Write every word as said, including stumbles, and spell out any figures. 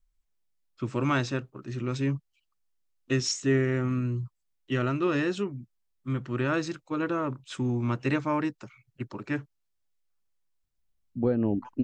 su forma de ser, por decirlo así. Este, mm, y hablando de eso, ¿me podría decir cuál era su materia favorita y por qué? Bueno,